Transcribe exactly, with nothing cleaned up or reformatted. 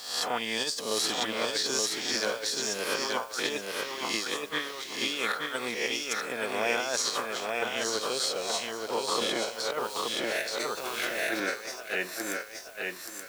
twenty units, mostly duplexes, duplexes, and E, and currently based in Atlanta. In Atlanta, here with us. So here with us. Welcome to Welcome to